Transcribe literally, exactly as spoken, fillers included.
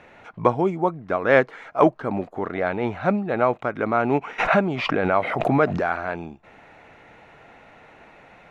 بەهۆی وەک دەڵێت ئەو کەم و کوڕیانەی هەم لە ناو پەرلەمان و هەمیش لە ناو حکوومەتدا هەن.